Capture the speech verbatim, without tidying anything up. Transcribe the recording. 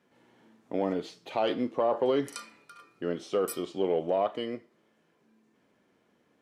And when it's tightened properly, you insert this little locking